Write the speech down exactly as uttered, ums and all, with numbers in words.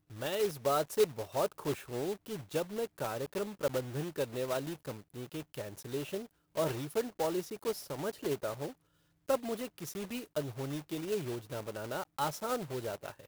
मैं इस बात से बहुत खुश हूँ कि जब मैं कार्यक्रम प्रबंधन करने वाली कंपनी के कैंसलेशन और रिफंड पॉलिसी को समझ लेता हूँ, तब मुझे किसी भी अनहोनी के लिए योजना बनाना आसान हो जाता है।